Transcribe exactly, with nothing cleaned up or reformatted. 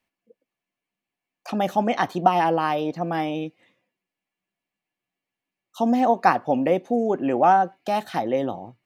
ทำไมเขาไม่อธิบายอะไรทำไมเขาไม่ให้โอกาสผมได้พูดหรือว่าแก้ไขเลยเหรอ